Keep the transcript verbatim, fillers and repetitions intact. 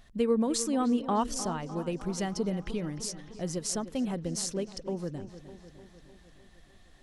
They were mostly on the off-side, where they presented an appearance as if something had been slaked over them.